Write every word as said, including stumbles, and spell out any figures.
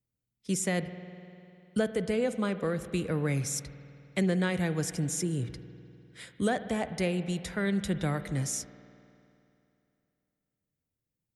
He said, "Let the day of my birth be erased, and the night I was conceived. Let that day be turned to darkness."